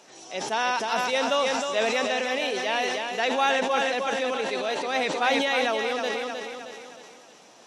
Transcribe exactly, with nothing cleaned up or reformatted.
Está haciendo, deberían intervenir, ya, da igual el partido político, esto es España y la unión de Dios.